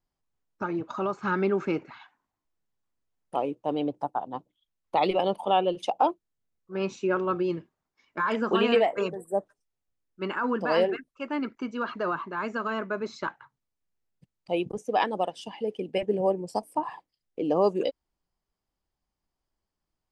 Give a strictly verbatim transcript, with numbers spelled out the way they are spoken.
طيب خلاص هعمله فاتح. طيب تمام اتفقنا. تعالي بقى ندخل على الشقة. ماشي يلا بينا. عايزة قولي لي أغير بقى ايه الباب بالظبط من أول بقى تغيري. الباب كده، نبتدي واحدة واحدة. عايزة أغير باب الشقة. طيب بصي بقى، انا برشح لك الباب اللي هو المصفح، اللي هو بيبقى